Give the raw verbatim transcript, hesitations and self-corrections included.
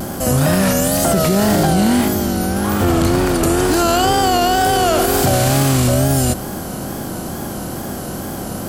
Wah, segarnya.